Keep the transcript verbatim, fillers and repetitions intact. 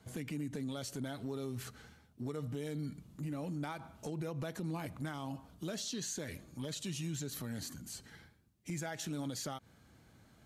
I think anything less than that would have would have been, you know, not Odell Beckham-like. Now, let's just say, let's just use this for instance. He's actually on the side.